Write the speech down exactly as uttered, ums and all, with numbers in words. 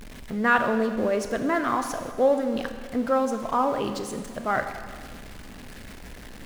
and not only boys, but men also, old and young, and girls of all ages into the bargain.